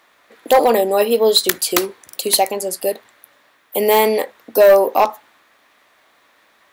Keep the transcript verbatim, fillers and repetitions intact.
don't want to annoy people, just do two. Two seconds is good. And then go up